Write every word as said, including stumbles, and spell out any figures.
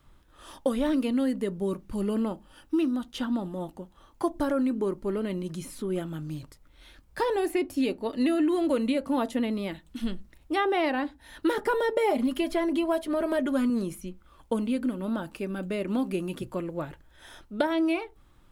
Oyange noidhe bor polono mi nochamo moko koparo ni bor polono nigi suya mamit. Kano osetieko ne oluongo Ondiek kowachone niya, nyamera, maka maber nikech an gi wach moro madwa nyisi. Ondiegno nomake maber mogeng'e kik olwar. Bang'e